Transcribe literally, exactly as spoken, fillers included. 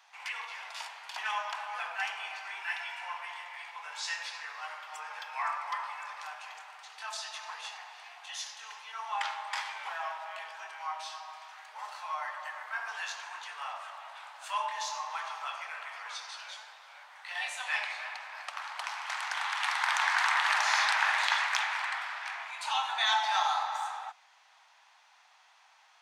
You know, you have ninety-three, ninety-four million people that essentially are unemployed that aren't working in the country. It's a tough situation. Just do, you know what, do well, get good marks, work hard, and remember this, do what you love. Focus on what you love. You're going to be very successful. Okay? Thanks so Thank much. you. Yes, yes. You talk about jobs.